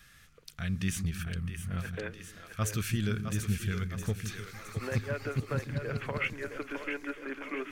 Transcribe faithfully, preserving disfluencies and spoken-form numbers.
Ein Disney-Film. Disney ja. Ja. Hast du viele Disney-Filme geguckt? Naja, das erforschen jetzt so ein bisschen Disney Plus.